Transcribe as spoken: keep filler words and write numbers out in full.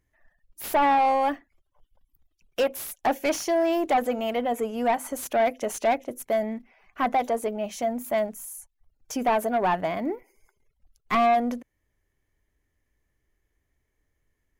So it's officially designated as a U S Historic District. It's been had that designation since two thousand eleven. And